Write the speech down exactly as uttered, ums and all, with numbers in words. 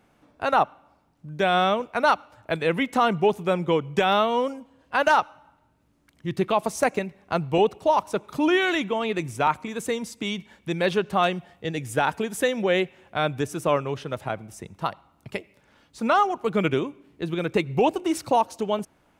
and up, down and up. And every time both of them go down and up, you take off a second, and both clocks are clearly going at exactly the same speed. They measure time in exactly the same way, and this is our notion of having the same time. Okay? So now what we're going to do is we're going to take both of these clocks to one side.